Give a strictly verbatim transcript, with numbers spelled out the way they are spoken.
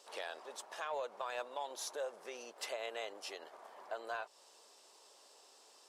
Can. It's powered by a Monster V ten engine, and that